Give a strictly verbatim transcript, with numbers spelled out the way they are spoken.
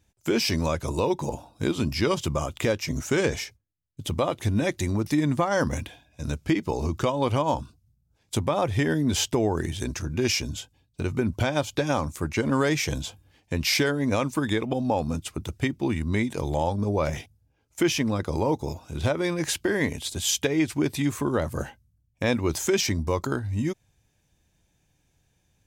Fishing like a local isn't just about catching fish. It's about connecting with the environment and the people who call it home. It's about hearing the stories and traditions that have been passed down for generations and sharing unforgettable moments with the people you meet along the way. Fishing like a local is having an experience that stays with you forever. And with Fishing Booker, you